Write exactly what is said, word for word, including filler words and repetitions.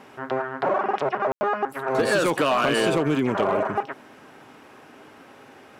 Kannst dich auch, kannst dich auch mit ihm unterhalten.